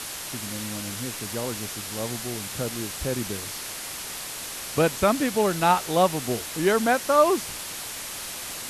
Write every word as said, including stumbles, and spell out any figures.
speaking to anyone in here, because y'all are just as lovable and cuddly as teddy bears. But some people are not lovable. Have you ever met those?